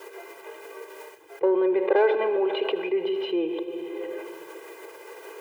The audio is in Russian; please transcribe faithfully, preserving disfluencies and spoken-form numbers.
Полнометражные мультики для детей.